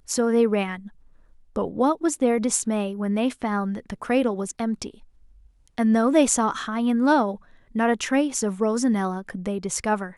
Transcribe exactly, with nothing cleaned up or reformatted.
So they ran. But what was their dismay when they found that the cradle was empty. And though they sought high and low, not a trace of Rosanella could they discover.